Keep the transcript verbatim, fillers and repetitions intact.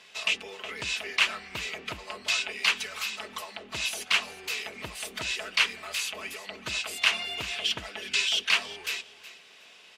Буры пирамид ломали тех, на ком скалы, но стояли на своем, как скалы, шкалили шкалы.